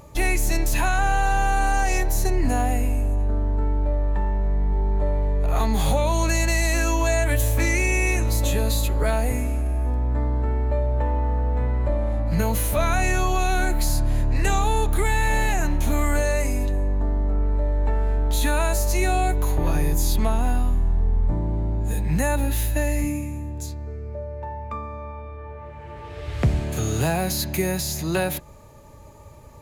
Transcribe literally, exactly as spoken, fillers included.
Chasing time tonight, I'm holding it where it feels just right. No fireworks, no grand parade, just your quiet smile that never fades. The last guest left